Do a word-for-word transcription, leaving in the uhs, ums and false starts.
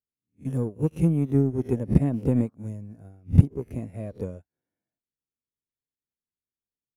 you know, what can you do within a pandemic when um, people can't have the